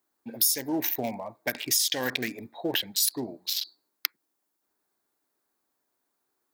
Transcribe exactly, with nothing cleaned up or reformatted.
of several former but historically important schools.